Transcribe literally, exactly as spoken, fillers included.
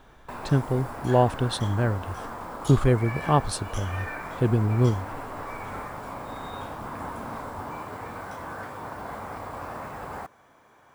Temple, Loftus, and Meredith, who favored the opposite party, had been removed.